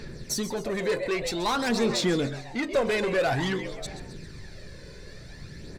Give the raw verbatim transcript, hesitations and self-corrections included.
Sim, contra o River Plate lá na Argentina e também no Beira-Rio.